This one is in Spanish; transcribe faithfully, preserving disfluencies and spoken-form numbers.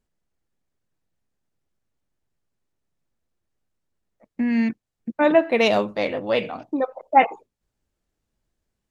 Mm, no lo creo, pero bueno, lo pensaré.